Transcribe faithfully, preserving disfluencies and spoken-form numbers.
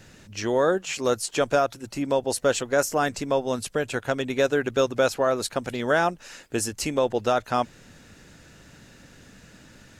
George, let's jump out to the T-Mobile special guest line. T-Mobile and Sprint are coming together to build the best wireless company around. Visit T Mobile dot com.